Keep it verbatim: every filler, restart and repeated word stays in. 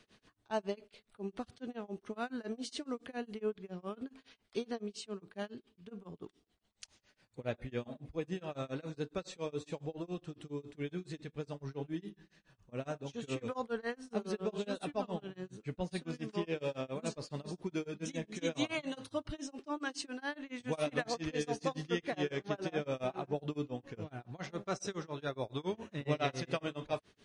avec comme partenaire emploi la mission locale des Hauts-de-Garonne et la mission locale de Bordeaux. Voilà, puis on pourrait dire, là vous n'êtes pas sur, sur Bordeaux, tous, tous, tous les deux, vous étiez présents aujourd'hui. Voilà, donc, je suis bordelaise. Ah, vous êtes bordelaise. Ah, pardon. Bordelaise. Je pensais Absolument. que vous étiez, euh, voilà, parce qu'on a beaucoup de, de liens cœur. Didier est notre représentant national et je voilà, suis la représentante c'est Didier locale. qui, qui voilà. était euh, à Bordeaux, donc. Voilà. Moi, je veux passer aujourd'hui à Bordeaux. Et, voilà, c'est terminé. Donc,